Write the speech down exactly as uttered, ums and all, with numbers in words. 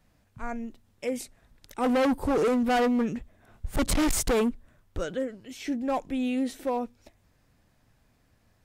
and is a local environment for testing, but it should not be used for